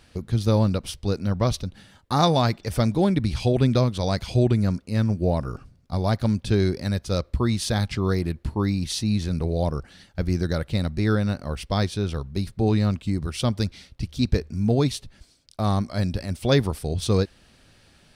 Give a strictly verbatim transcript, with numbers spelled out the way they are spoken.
because they'll end up splitting or busting. I like, if I'm going to be holding dogs, I like holding them in water. I like them to, and it's a pre-saturated, pre-seasoned water. I've either got a can of beer in it or spices or beef bouillon cube or something to keep it moist um, and, and flavorful. So it